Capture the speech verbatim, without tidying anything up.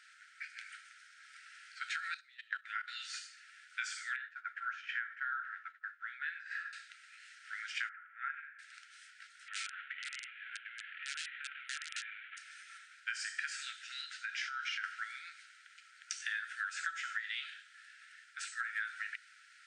So turn with me in your Bibles this morning to the first chapter of the book of Romans, Romans chapter one. This epistle of Paul to the church at Rome. And for our scripture reading this morning as we